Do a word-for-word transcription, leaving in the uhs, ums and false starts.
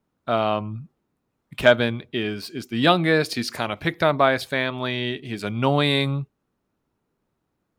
Um, Kevin is is the youngest. He's kind of picked on by his family. He's annoying.